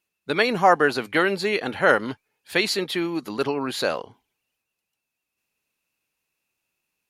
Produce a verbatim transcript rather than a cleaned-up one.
The main harbours of Guernsey and Herm face into the Little Roussel.